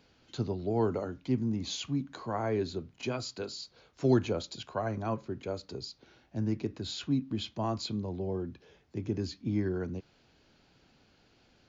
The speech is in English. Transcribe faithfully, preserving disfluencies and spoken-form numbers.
to the Lord are giving these sweet cries of justice, for justice, crying out for justice. And they get this sweet response from the Lord. They get his ear, and they